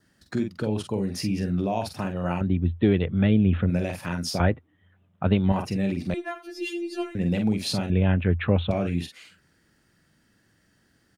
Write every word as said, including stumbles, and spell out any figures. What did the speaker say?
good goal scoring season last time around. He was doing it mainly from the left hand side. I think Martinelli's made, and then we've signed Leandro Trossard, who's